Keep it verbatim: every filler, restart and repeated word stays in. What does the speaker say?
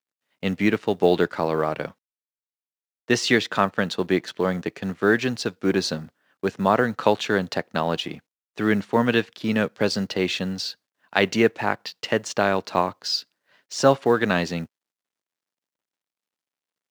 in beautiful Boulder, Colorado. This year's conference will be exploring the convergence of Buddhism with modern culture and technology through informative keynote presentations, idea-packed TED-style talks, self-organizing